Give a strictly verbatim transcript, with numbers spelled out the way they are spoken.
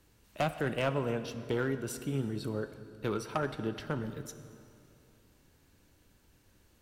After an avalanche buried the skiing resort, it was hard to determine its